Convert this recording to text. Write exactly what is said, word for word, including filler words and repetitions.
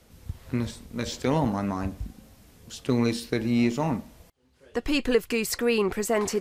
And that's, that's still on my mind, still is thirty years on. The people of Goose Green presented